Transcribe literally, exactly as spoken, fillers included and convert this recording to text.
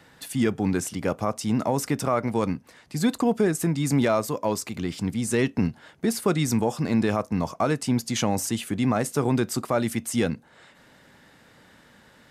vier Bundesliga-Partien ausgetragen wurden. Die Südgruppe ist in diesem Jahr so ausgeglichen wie selten. Bis vor diesem Wochenende hatten noch alle Teams die Chance, sich für die Meisterrunde zu qualifizieren.